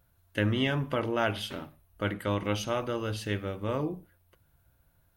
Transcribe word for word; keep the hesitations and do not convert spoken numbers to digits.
Temien parlar-se, perquè el ressò de la seva veu